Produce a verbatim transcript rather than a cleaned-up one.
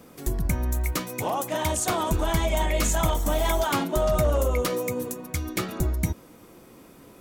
Oka so kwa yare so kwa ya wambo